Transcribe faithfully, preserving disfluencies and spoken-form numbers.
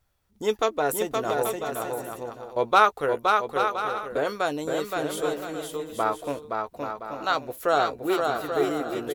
Nyimpa baasa gyina hɔ. Ɔbaa kor, barima ne nyɛ fi so baako, na abofra a wei di bɛyɛ bi